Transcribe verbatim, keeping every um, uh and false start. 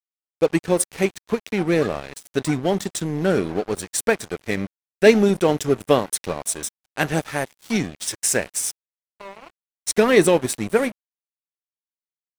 But because Kate quickly realized that he wanted to know what was expected of him, they moved on to advanced classes and have had huge success. Sky is obviously very